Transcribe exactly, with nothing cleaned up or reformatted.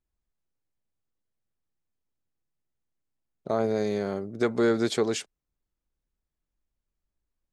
Aynen ya. Bir de bu evde çalış